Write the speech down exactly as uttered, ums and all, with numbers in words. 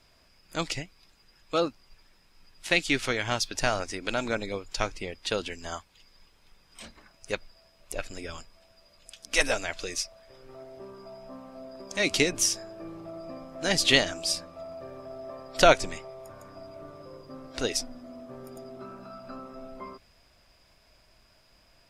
Okay. Well, thank you for your hospitality, but I'm going to go talk to your children now. Yep, definitely going. Get down there, please. Hey, kids. Nice jams. Talk to me. Please.